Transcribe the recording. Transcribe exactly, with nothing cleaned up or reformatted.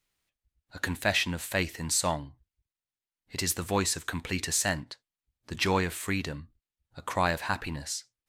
A confession of faith in song. It is the voice of complete assent, the joy of freedom, a cry of happiness,